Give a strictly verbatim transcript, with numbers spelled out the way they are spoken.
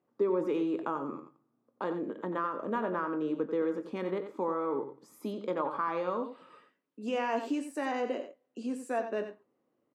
there was a, um, a, a nom- not a nominee, but there was a candidate for a seat in Ohio. Yeah, he said he said that